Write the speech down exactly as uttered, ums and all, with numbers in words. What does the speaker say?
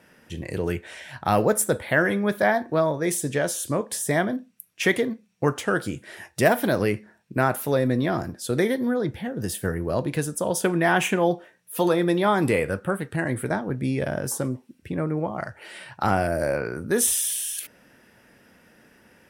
in Italy. Uh, what's the pairing with that? Well, they suggest smoked salmon, chicken, or turkey. Definitely not filet mignon. So they didn't really pair this very well because it's also National Filet Mignon Day. The perfect pairing for that would be uh, some Pinot Noir. Uh, this